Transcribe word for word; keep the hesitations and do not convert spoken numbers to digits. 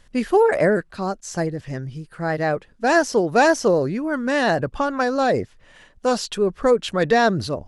Before Eric caught sight of him, he cried out, "Vassal, vassal, you are mad, upon my life, thus to approach my damsel."